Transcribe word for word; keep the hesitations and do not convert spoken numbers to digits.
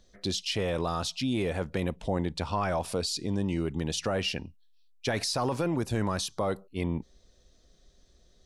as chair last year have been appointed to high office in the new administration. Jake Sullivan, with whom I spoke in